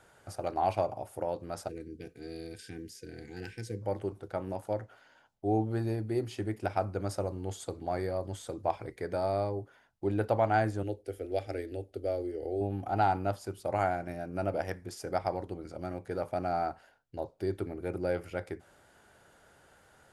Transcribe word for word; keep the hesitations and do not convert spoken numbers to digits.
مثلا عشر أفراد مثلا، ب- آه، خمسة، على حسب برضو انت كام نفر. وبيمشي بيك لحد مثلا نص المية، نص البحر كده. و- واللي طبعا عايز ينط في البحر ينط بقى ويعوم. أنا عن نفسي بصراحة يعني إن أنا بحب السباحة برضو من زمان وكده، فأنا نطيته من غير لايف جاكيت.